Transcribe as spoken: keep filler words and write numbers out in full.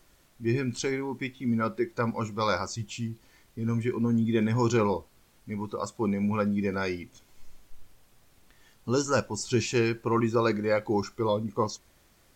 Během třech nebo pěti minutek tam ožbele hasiči, jenomže ono nikde nehořelo, nebo to aspoň nemohla nikde najít. Lezle po střeše, prolízale kde jakou špilánka